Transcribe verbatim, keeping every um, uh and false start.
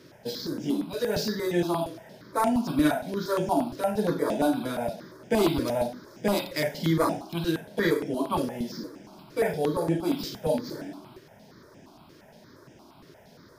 事件。那这个事件就是说，当怎么样 user form， 当这个表单怎么样呢？被什么呢？被 active， 就是被活动的意思，被活动就被启动起来。